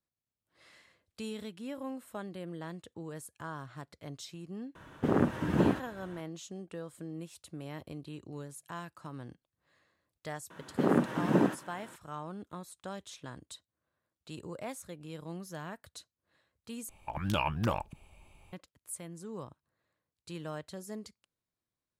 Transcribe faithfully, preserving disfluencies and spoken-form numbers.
Die Regierung von dem Land U S A hat entschieden, mehrere Menschen dürfen nicht mehr in die U S A kommen. Das betrifft auch zwei Frauen aus Deutschland. Die U S-Regierung sagt, dies mit Zensur. Die Leute sind